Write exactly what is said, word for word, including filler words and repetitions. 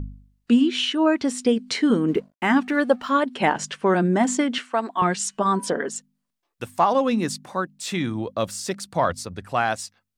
Be sure to stay tuned after the podcast for a message from our sponsors. The following is part two of six parts of the class,